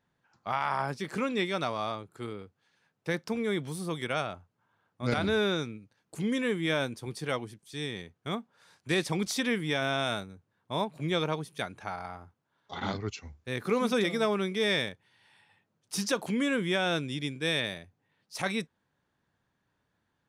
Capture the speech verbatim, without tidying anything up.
아 이제 그런 얘기가 나와. 그 대통령이 무소속이라 어, 나는 국민을 위한 정치를 하고 싶지, 어? 내 정치를 위한 어 공약을 하고 싶지 않다. 아 그렇죠. 네, 그러면서 진짜. 얘기 나오는 게 진짜 국민을 위한 일인데 자기